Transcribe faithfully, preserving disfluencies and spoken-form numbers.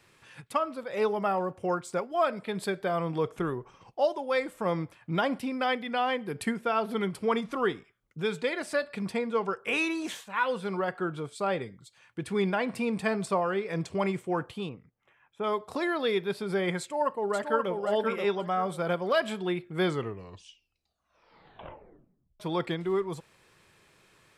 Tons of A L M A O reports that one can sit down and look through, all the way from nineteen ninety-nine to two thousand twenty-three. This dataset contains over eighty thousand records of sightings between nineteen ten, sorry, and twenty fourteen. So clearly this is a historical record historical of record all the A L M A Os that have allegedly visited us. To look into it was